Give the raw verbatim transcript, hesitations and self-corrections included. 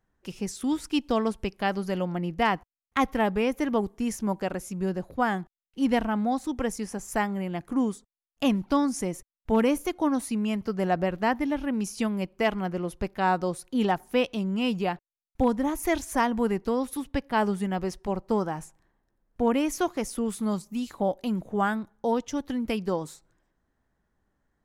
que Jesús quitó los pecados de la humanidad a través del bautismo que recibió de Juan y derramó su preciosa sangre en la cruz, entonces, por este conocimiento de la verdad de la remisión eterna de los pecados y la fe en ella, podrás ser salvo de todos tus pecados de una vez por todas. Por eso Jesús nos dijo en Juan ocho treinta y dos,